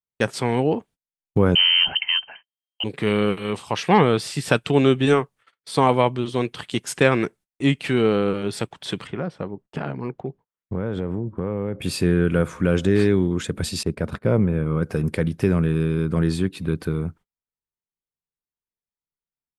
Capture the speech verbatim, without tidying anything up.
quatre cents euros. Ouais. Donc euh, franchement, euh, si ça tourne bien sans avoir besoin de trucs externes et que euh, ça coûte ce prix-là, ça vaut carrément le coup. Ouais, j'avoue, quoi. Ouais. Puis c'est la Full H D ou je sais pas si c'est quatre K, mais euh, ouais, t'as une qualité dans les, dans les yeux qui doit être. euh,